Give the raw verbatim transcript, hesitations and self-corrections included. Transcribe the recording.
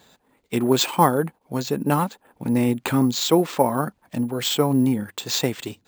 It was hard, was it not, when they had come so far and were so near to safety?